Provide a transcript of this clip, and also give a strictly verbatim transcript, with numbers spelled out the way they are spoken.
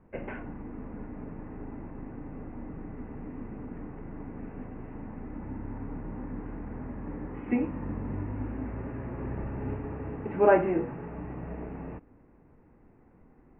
See? It's what I do.